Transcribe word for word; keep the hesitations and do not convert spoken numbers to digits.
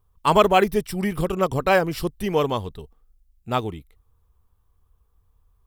আমার বাড়িতে চুরির ঘটনা ঘটায় আমি সত্যিই মর্মাহত। নাগরিক